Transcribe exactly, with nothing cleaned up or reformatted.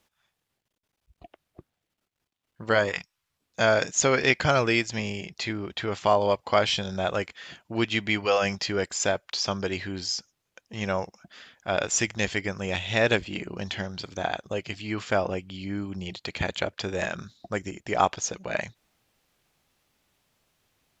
Right. Uh, so it kind of leads me to to a follow-up question in that, like, would you be willing to accept somebody who's, you know, uh, significantly ahead of you in terms of that? Like, if you felt like you needed to catch up to them, like the the opposite way.